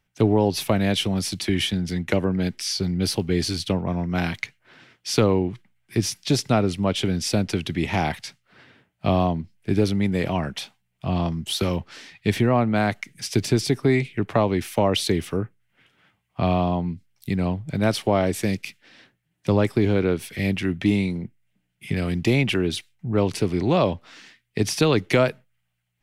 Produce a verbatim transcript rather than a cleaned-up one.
the world's financial institutions and governments and missile bases don't run on Mac. So it's just not as much of an incentive to be hacked. Um, it doesn't mean they aren't. Um, so if you're on Mac, statistically, you're probably far safer. Um, you know, and that's why I think the likelihood of Andrew being, you know, in danger is relatively low. It's still a gut